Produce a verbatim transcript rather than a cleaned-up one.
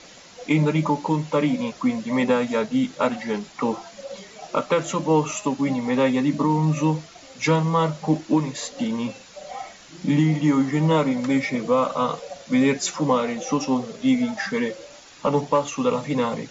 Enrico Contarini, quindi medaglia di argento. Al terzo posto, quindi medaglia di bronzo, Gianmarco Onestini. Lilio Gennaro invece va a veder sfumare il suo sogno di vincere ad un passo dalla finale